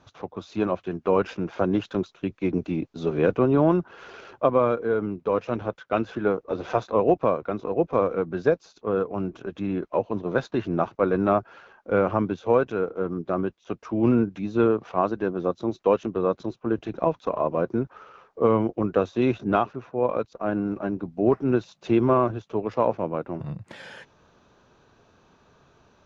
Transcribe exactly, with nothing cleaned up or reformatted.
fokussieren auf den deutschen Vernichtungskrieg gegen die Sowjetunion. Aber ähm, Deutschland hat ganz viele, also fast Europa, ganz Europa äh, besetzt äh, und die auch unsere westlichen Nachbarländer äh, haben bis heute ähm, damit zu tun, diese Phase der Besatzungs-, deutschen Besatzungspolitik aufzuarbeiten. Ähm, und das sehe ich nach wie vor als ein, ein gebotenes Thema historischer Aufarbeitung. Mhm.